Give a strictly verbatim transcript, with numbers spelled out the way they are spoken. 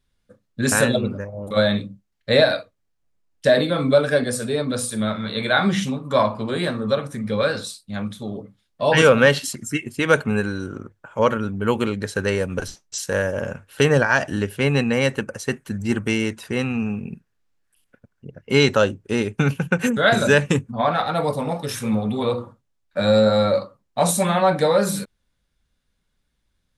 لسه هل بالغه يعني. هي تقريبا بالغه جسديا، بس ما ما- يا جدعان مش نضج عقليا لدرجه الجواز يعني. انتوا اه بت... ايوه ماشي، سي- سي- سيبك من الحوار البلوغ الجسديا، بس آه، فين العقل؟ فين ان هي تبقى ست تدير بيت؟ فين؟ ايه طيب ايه؟ فعلا. ازاي؟ هو انا انا بتناقش في الموضوع ده. آه، اصلا انا الجواز